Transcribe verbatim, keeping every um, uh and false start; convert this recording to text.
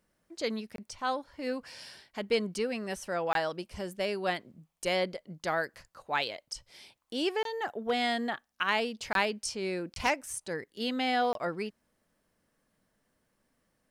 And you could tell who had been doing this for a while because they went dead dark quiet. Even when I tried to text or email or reach